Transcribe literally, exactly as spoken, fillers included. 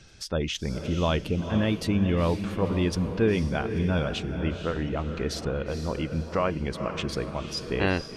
stage thing, if you like, and an eighteen year old probably isn't doing that. We know actually the very youngest are, are not even driving as much as they once did. Mm.